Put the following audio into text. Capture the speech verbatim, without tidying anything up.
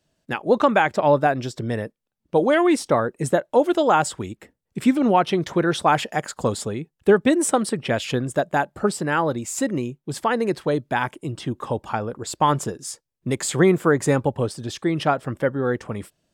Now, we'll come back to all of that in just a minute, but where we start is that over the last week, if you've been watching Twitter slash X closely, there have been some suggestions that that personality, Sydney, was finding its way back into Copilot responses. Nick Serene, for example, posted a screenshot from February twenty-fourth